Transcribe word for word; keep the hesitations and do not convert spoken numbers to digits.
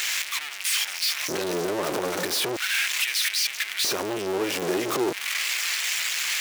Bien évidemment, la première question, qu'est-ce que c'est que le serment de Maurice judaïco?